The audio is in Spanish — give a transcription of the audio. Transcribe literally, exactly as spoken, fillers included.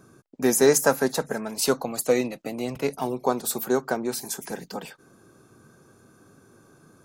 Desde esta fecha permaneció como estado independiente aun cuando sufrió cambios en su territorio.